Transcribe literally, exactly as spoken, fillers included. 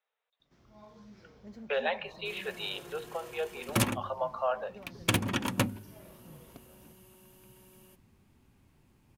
فعلا که سیر شدی، لطف کن بیا بیرون، آخه ما کار داریم.